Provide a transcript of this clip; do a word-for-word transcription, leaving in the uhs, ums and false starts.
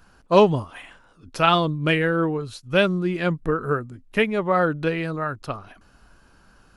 Oh my, the town mayor was then the emperor, the king of our day and our time.